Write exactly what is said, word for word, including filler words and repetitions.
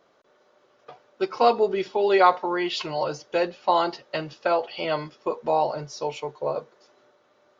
The club will be fully operational as Bedfont and Feltham Football and Social Club.